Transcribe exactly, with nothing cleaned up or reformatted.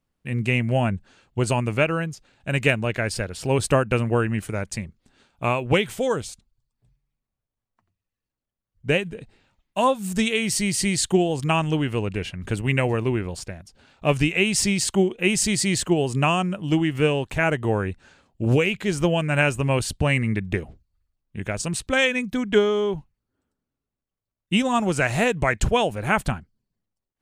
in game one was on the veterans. And again, like I said, a slow start doesn't worry me for that team. Uh, Wake Forest. They, of the A C C schools, non-Louisville edition, because we know where Louisville stands, of the A C school, A C C schools non-Louisville category, Wake is the one that has the most splaining to do. You got some splaining to do. Elon was ahead by twelve at halftime.